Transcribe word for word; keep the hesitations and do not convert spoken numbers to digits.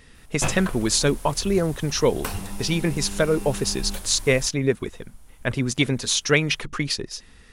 His temper was so utterly uncontrolled that even his fellow officers could scarcely live with him, and he was given to strange caprices.